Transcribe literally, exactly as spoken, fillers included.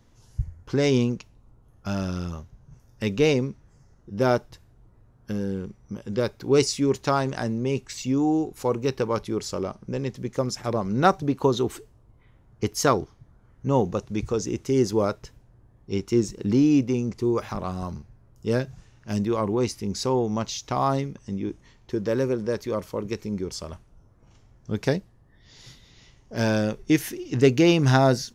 playing uh, a game that uh, that wastes your time and makes you forget about your salah, then it becomes haram. Not because of itself, no, but because it is what? It is leading to haram. Yeah, and you are wasting so much time, and you to the level that you are forgetting your salah. Okay. Uh, if the game has